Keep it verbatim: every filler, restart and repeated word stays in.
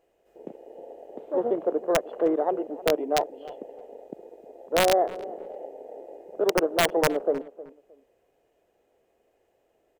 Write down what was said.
Looking for the correct speed, one hundred thirty knots. There, a little bit of nozzle on the thing.